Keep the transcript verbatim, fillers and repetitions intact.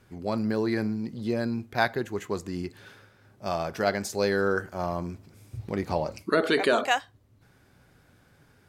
one million yen package, which was the uh, Dragon Slayer, um, what do you call it? Replica. Replica.